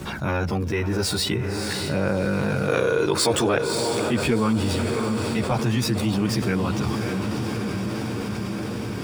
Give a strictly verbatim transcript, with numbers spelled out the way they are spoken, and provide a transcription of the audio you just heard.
euh, donc des, des associés, euh, donc s'entourer et puis avoir une vision et partager cette vision avec ses collaborateurs.